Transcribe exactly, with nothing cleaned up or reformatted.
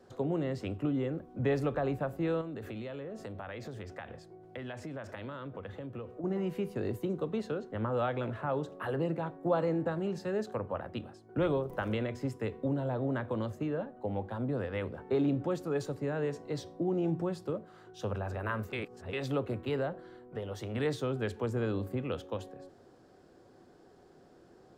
comunes incluyen deslocalización de filiales en paraísos fiscales. En las Islas Caimán, por ejemplo, un edificio de cinco pisos llamado Agland House alberga cuarenta mil sedes corporativas. Luego, también existe una laguna conocida como cambio de deuda. El impuesto de sociedades es un impuesto sobre las ganancias. Es lo que queda de los ingresos después de deducir los costes.